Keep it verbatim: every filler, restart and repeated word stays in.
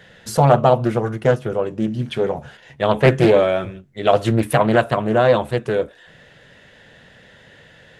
sans la barbe de George Lucas, tu vois, genre les débiles, tu vois, genre. Et en fait, et, euh, il leur dit, mais fermez-la, fermez-la. Et en fait, euh,